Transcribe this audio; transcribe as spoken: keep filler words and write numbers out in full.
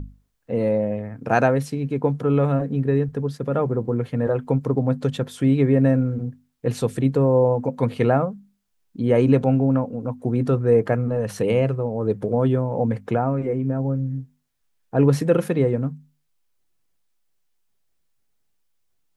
Eh, rara vez sí que compro los ingredientes por separado, pero por lo general compro como estos chap suey que vienen el sofrito co- congelado y ahí le pongo uno- unos cubitos de carne de cerdo o de pollo o mezclado y ahí me hago en... Algo así te refería yo, ¿no?